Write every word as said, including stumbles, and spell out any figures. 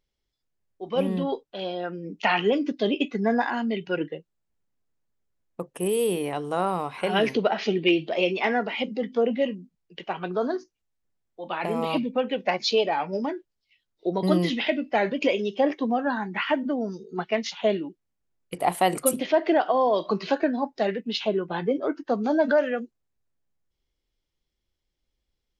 امم. وبرضو آم، اتعلمت طريقة ان انا اعمل برجر. اوكي، الله عملته حلو. بقى في البيت بقى. يعني انا بحب البرجر بتاع ماكدونالدز، وبعدين بحب اه. البرجر بتاع الشارع عموما. وما كنتش امم. بحب بتاع البيت لاني كلته مرة عند حد وما كانش حلو. كنت اتقفلتي. فاكرة اه كنت فاكرة ان هو بتاع البيت مش حلو، بعدين قلت طب ما انا اجرب.